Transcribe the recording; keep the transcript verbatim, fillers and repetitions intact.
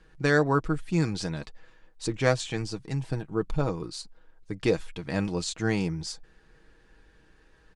There were perfumes in it, suggestions of infinite repose, the gift of endless dreams.